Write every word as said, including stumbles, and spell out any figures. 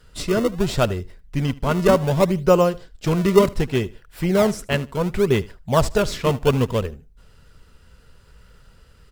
ছিয়ানব্বই সালে তিনি পাঞ্জাব মহাবিদ্যালয়, চণ্ডীগড় থেকে ফিন্যান্স অ্যান্ড কন্ট্রোলে মাস্টার্স সম্পন্ন করেন।